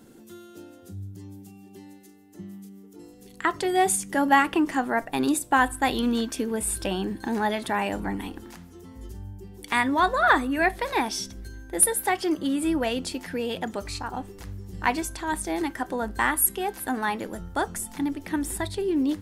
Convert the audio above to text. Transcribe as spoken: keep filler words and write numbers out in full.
After this, go back and cover up any spots that you need to with stain and let it dry overnight. And voila, you are finished! This is such an easy way to create a bookshelf. I just tossed in a couple of baskets and lined it with books, and it becomes such a unique